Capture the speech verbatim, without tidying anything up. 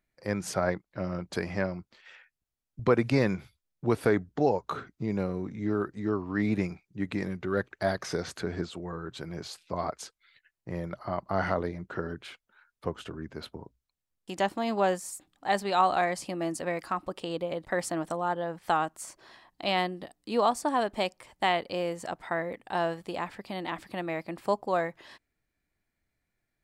insight uh, to him. But again, with a book, you know, you're you're reading, you're getting direct access to his words and his thoughts. And um, I highly encourage folks to read this book. He definitely was, as we all are as humans, a very complicated person with a lot of thoughts. And you also have a pick that is a part of the African and African American folklore.